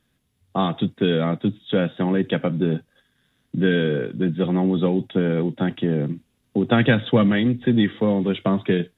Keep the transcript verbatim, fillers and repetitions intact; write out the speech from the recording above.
en toute, en toute situation, là, être capable de, de, de dire non aux autres euh, autant que autant qu'à soi-même. Tu sais, des fois, on, je pense que